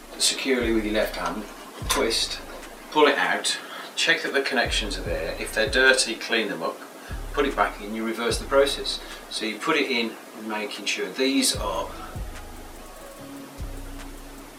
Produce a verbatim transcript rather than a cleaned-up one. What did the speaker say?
securely with your left hand, twist, pull it out, check that the connections are there. If they're dirty, clean them up, put it back in, you reverse the process. So you put it in, making sure these are